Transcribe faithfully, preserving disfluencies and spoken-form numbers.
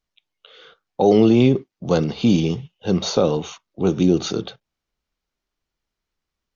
Only when He, Himself, reveals it.